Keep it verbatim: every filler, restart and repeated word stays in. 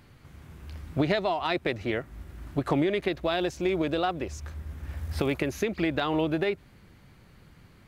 We have our iPad here. We communicate wirelessly with the lab disk. So we can simply download the data.